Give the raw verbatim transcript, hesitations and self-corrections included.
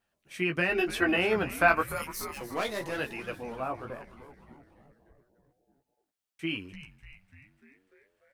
She abandons her name and fabricates a white identity that will allow her to act. She